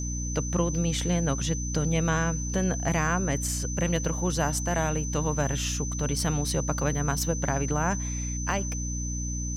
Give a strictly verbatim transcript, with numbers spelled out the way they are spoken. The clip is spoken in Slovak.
to prúd myšlienok, že to nemá ten rámec, pre mňa trochu zastaralý toho veršu, ktorý sa musí opakovať a má svoje pravidlá. Aj